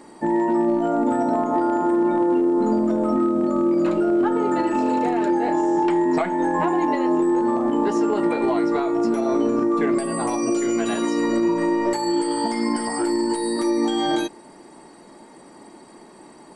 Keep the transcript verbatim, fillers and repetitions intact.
many minutes did you get out of this? Sorry? How many minutes is this one? This is a little bit long. It's about um, between a minute and a half and two minutes.